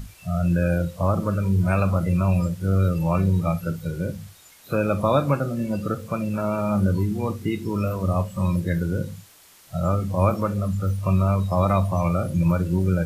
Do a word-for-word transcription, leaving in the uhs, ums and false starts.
அந்த power button மேலே பார்த்தீங்கன்னா உங்களுக்கு வால்யூம் கான்செப்ட் இருக்குது. ஸோ இதில் பவர் பட்டனை நீங்கள் ப்ரெஸ் பண்ணிங்கன்னா அந்த விவோ டி டூவில் ஒரு ஆப்ஷன் ஒன்று கேட்டது. அதாவது பவர் பட்டனை ப்ரெஸ் பண்ணால் பவர் ஆஃப் ஆகலை, இந்த மாதிரி கூகுள்